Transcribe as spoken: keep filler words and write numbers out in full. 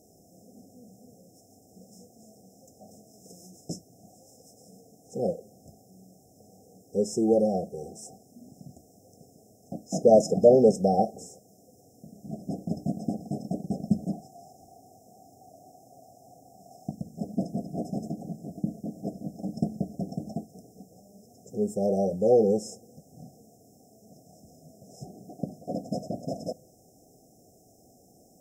So, let's see what happens. Scratch the bonus box. twenty-five dollar bonus.